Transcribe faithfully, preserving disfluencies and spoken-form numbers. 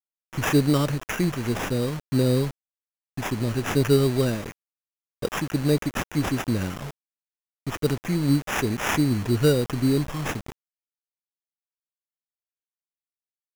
She could not have treated us so, no, she could not have sent her away, but she could make excuses now, which but a few weeks since seemed to her to be impossible.